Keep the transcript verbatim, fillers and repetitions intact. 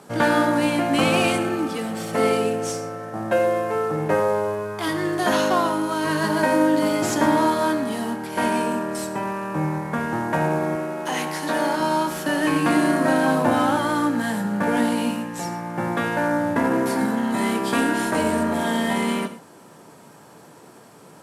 blowing in your face, and the whole world is on your case. I could offer you a warm embrace to make you feel my